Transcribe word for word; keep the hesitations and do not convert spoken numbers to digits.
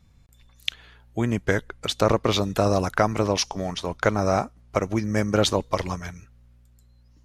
Winnipeg està representada a la Cambra dels Comuns del Canadà per vuit membres del parlament.